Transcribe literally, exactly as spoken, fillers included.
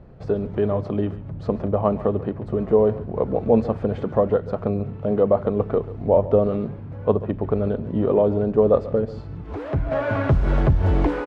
And being able to leave something behind for other people to enjoy. Once I've finished a project, I can then go back and look at what I've done, and other people can then utilise and enjoy that space.